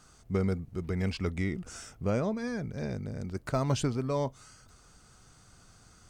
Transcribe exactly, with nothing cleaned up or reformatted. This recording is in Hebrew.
באמת בעניין של הגיל, והיום אין, אין, אין, זה כמה שזה לא...